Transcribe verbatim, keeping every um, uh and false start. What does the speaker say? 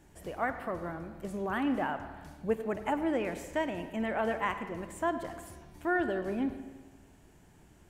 The art program is lined up with whatever they are studying in their other academic subjects, further reinforcing